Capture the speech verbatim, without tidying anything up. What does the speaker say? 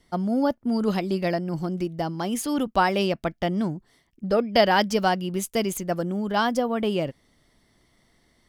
ಮೂವತ್ತ್ಮೂರು ಹಳ್ಳಿಗಳನ್ನು ಹೊಂದಿದ್ದ ಮೈಸೂರು ಪಾಳೆಯಪಟ್ಟನ್ನು ದೊಡ್ಡ ರಾಜ್ಯವಾಗಿ ವಿಸ್ತರಿಸಿದವನು ರಾಜ ಒಡೆಯರ್.